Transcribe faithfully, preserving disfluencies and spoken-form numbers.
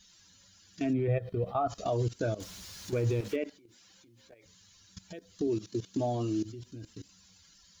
And we have to ask ourselves whether that is in fact helpful to small businesses.